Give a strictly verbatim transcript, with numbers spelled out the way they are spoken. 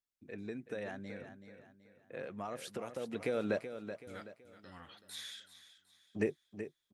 اللي انت يعني آه، ما اعرفش انت رحت قبل كده ولا لا. لا ما رحتش. لا